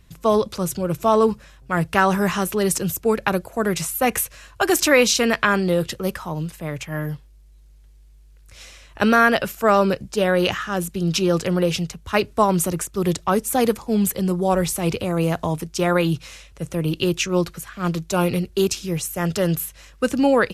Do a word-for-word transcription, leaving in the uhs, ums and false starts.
full plus more to follow. Mark Gallagher has the latest in sport at a quarter to six. August Turation and Nucht Lake Holm Fairtur. A man from Derry has been jailed in relation to pipe bombs that exploded outside of homes in the Waterside area of Derry. The thirty-eight-year-old was handed down an eight-year sentence. With more